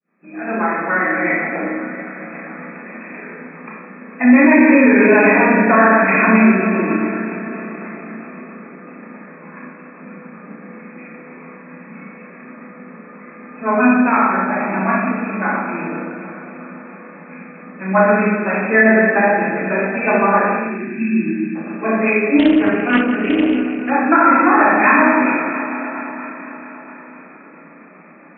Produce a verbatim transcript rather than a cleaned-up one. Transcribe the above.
Otherwise, very, very important. And then I knew that I had to start having routines. So I want to stop for a second. I want you to think about Jesus. And what it is that I share this message, because I see a lot of people use what they think they're supposed to be. That's not, it's not a bad thing.